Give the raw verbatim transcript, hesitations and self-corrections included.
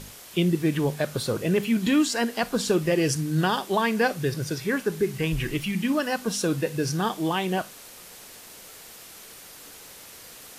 individual episode. And if you do an episode that is not lined up, businesses, here's the big danger. If you do an episode that does not line up